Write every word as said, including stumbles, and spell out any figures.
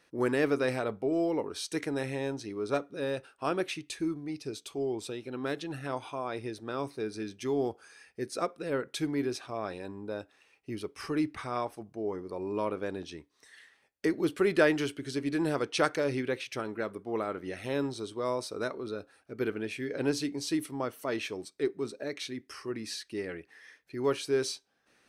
Whenever they had a ball or a stick in their hands, he was up there. I'm actually two meters tall, so you can imagine how high his mouth is, his jaw. It's up there at two meters high, and uh, he was a pretty powerful boy with a lot of energy. It was pretty dangerous because if you didn't have a chucker, he would actually try and grab the ball out of your hands as well, so that was a, a bit of an issue. And as you can see from my facials, it was actually pretty scary. If you watch this,